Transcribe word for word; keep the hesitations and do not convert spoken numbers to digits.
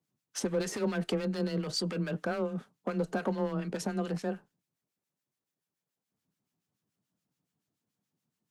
Se parece como al que venden en los supermercados cuando está como empezando a crecer.